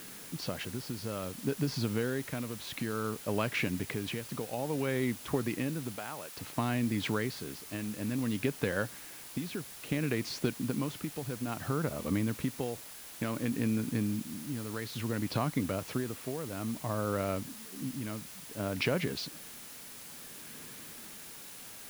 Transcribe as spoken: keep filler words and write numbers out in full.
Sasha, this is a, th this is a very kind of obscure election because you have to go all the way toward the end of the ballot to find these races. And, and then when you get there, these are candidates that, that most people have not heard of. I mean, they're people, you know, in, in, in you know, the races we're going to be talking about, three of the four of them are, uh, you know, uh, judges.